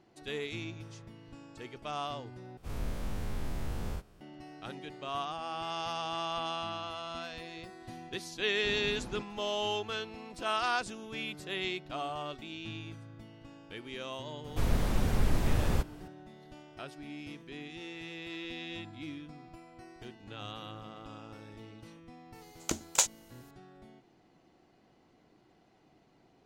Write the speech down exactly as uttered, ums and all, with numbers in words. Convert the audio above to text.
Stage, take a bow and goodbye. This is the moment as we take our leave. May we all begin as we bid you good night.